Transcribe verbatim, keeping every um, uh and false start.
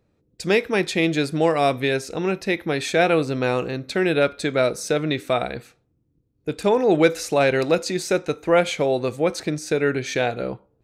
To make my changes more obvious, I'm going to take my shadows amount and turn it up to about seventy-five. The tonal width slider lets you set the threshold of what's considered a shadow.